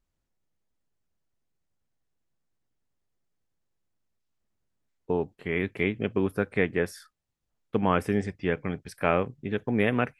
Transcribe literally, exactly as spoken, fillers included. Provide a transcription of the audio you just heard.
Ok, ok, me gusta que hayas tomado esta iniciativa con el pescado y la comida de mar.